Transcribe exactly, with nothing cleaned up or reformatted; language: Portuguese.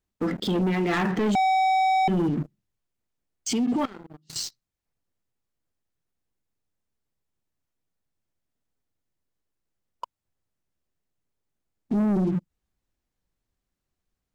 Porque minha gata tem cinco anos. Hum.